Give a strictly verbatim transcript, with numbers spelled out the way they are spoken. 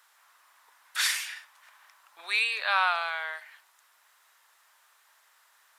We are